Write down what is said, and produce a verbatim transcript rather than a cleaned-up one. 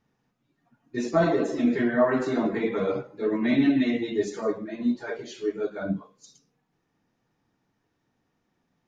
Despite its inferiority on paper, the Romanian Navy destroyed many Turkish river gunboats.